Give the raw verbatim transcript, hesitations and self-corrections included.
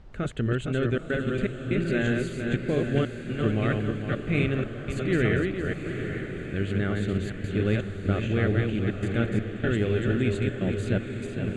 Customers know their reputation as, to quote one remark, a pain in the exterior. There's now some speculation about where Wikileaks got the material it released all seven.